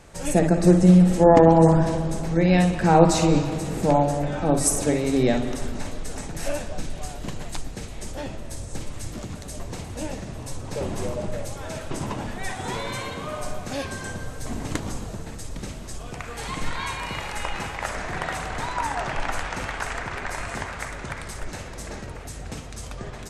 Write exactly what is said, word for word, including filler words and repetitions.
Second routine for Ryan Cauchi from Australia.